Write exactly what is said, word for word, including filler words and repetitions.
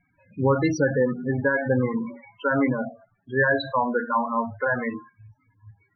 What is certain is that the name Traminer derives from the town of Tramin.